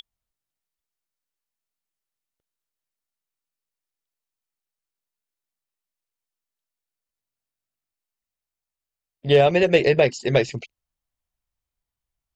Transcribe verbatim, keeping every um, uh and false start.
Yeah, I mean it make it makes it makes complete